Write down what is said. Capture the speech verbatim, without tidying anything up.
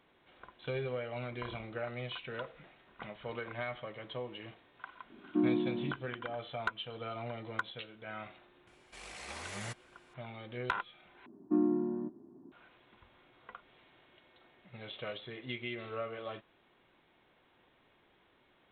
So either way, what I'm going to do is I'm going to grab me a strip. I'll fold it in half like I told you. And since he's pretty docile and chilled out, I'm going to go and set it down. What I'm going to do is I'm going to start seeing, you can even rub it like